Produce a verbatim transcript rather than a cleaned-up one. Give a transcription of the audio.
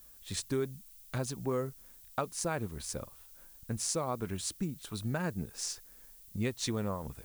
She stood, as it were, outside of herself, and saw that her speech was madness. Yet she went on with it.